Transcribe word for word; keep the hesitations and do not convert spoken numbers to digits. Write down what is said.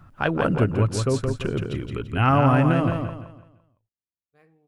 I wondered what so perturbed you, but now I know.